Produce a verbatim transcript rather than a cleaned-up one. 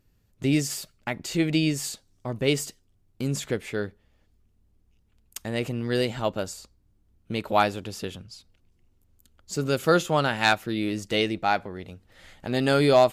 These activities are based in Scripture, and they can really help us make wiser decisions. So the first one I have for you is daily Bible reading. And I know you all